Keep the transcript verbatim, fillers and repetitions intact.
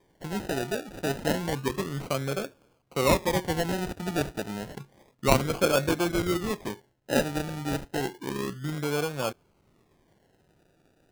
Bunun sebebi sosyal medyada insanlara kolay para kazanmak gibi göstermesi. Yani mesela dede diyor ki, eğer benim diyor işte bin dolarım var,